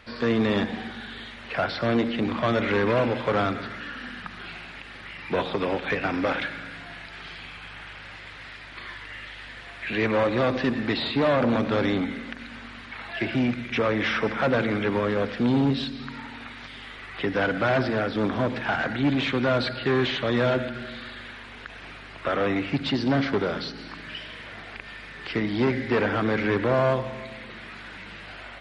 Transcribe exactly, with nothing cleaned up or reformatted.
بین کسانی که میخوان ربا بخورند با خدا و پیغمبر. روایات بسیار ما داریم که هیچ جای شبهه در این روایات نیست که در بعضی از اونها تعبیری شده است که شاید برای هیچ چیز نشده است، که یک درهم ربا